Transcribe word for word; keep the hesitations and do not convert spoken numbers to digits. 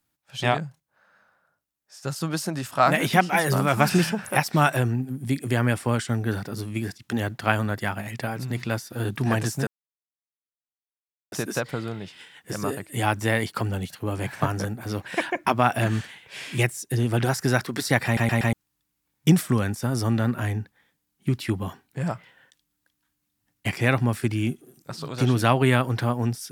Versteht ja. ihr? Ist das so ein bisschen die Frage? Na, ich habe also, was mich erstmal, ähm, wie, wir haben ja vorher schon gesagt, also wie gesagt, ich bin ja dreihundert Jahre älter als Niklas. Äh, du ja, meintest, das ist jetzt sehr persönlich. Ist, äh, ja, sehr, ich komme da nicht drüber weg, Wahnsinn. Also, aber ähm, jetzt, äh, weil du hast gesagt, du bist ja kein, kein, kein Influencer, sondern ein YouTuber. Ja. Erklär doch mal für die so, Dinosaurier unter uns,